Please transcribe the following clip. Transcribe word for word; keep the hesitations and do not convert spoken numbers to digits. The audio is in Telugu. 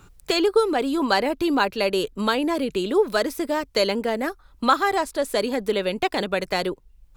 తెలుగు మరియు మరాఠీ మాట్లాడే మైనారిటీలు వరుసగా తెలంగాణ, మహారాష్ట్ర సరిహద్దుల వెంట కనపడతారు.